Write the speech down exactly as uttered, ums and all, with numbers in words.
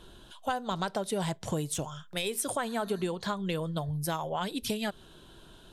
后来妈妈到最后还不会抓，每一次换药就流汤流脓，你知道，我要一天要